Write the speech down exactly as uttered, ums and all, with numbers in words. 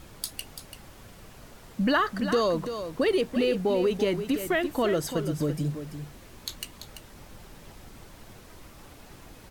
Black dog wey dey play ball wey get different colors for the body.